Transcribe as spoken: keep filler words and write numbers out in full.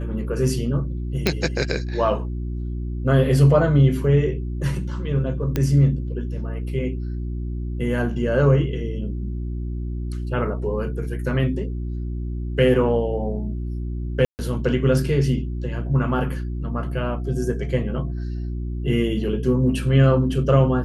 el muñeco asesino. Eh, wow. No, eso para mí fue también un acontecimiento por el tema de que eh, al día de hoy, eh, claro, la puedo ver perfectamente, pero, pero son películas que sí, te dejan como una marca, una marca pues desde pequeño, ¿no? Eh, yo le tuve mucho miedo, mucho trauma